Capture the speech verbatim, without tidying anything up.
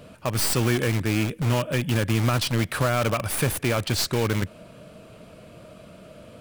I was saluting the not, you know, the imaginary crowd, about the fifty I just scored in the